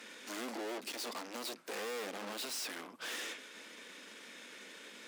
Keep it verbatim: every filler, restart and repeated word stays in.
울고 계속 안 놔줬대 라고 하셨어요.